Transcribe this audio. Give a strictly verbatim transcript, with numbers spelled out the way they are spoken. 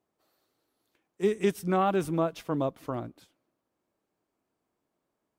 It, it's not as much from up front.